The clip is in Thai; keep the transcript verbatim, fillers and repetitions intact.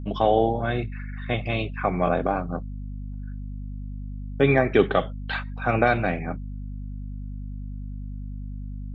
เขาให้ให้ให้ทำอะไรบ้างครับเป็นงานเกี่ยวกับทางด้านไหนครับ